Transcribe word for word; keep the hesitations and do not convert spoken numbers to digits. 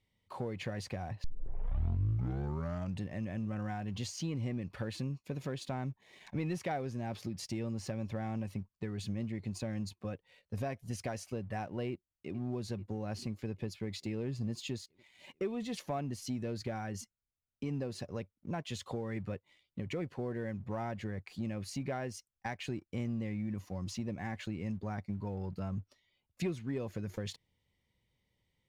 Corey Trice-Guy around and, and, and run around, and just seeing him in person for the first time. I mean, this guy was an absolute steal in the seventh round. I think there were some injury concerns, but the fact that this guy slid that late, it was a blessing for the Pittsburgh Steelers. And it's just, it was just fun to see those guys in those, like, not just Corey, but, you know, Joey Porter and Broderick, you know, see guys actually in their uniform, see them actually in black and gold. Um, feels real for the first